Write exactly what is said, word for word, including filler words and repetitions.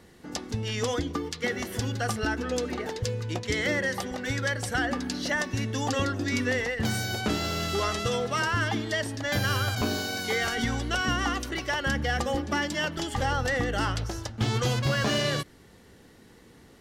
Y hoy que disfrutas la gloria y que eres universal, Shaggy, tú no olvides cuando bailes, nena, que hay una africana que acompaña tus caderas. Tú no puedes